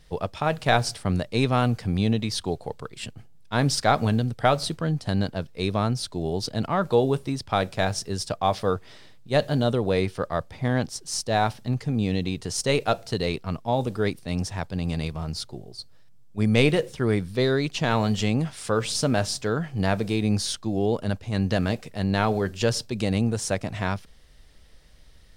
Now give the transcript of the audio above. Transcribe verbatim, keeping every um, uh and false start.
a podcast from the Avon Community School Corporation. I'm Scott Wyndham, the proud superintendent of Avon Schools, and our goal with these podcasts is to offer yet another way for our parents, staff, and community to stay up to date on all the great things happening in Avon Schools. We made it through a very challenging first semester navigating school and a pandemic, and now we're just beginning the second half.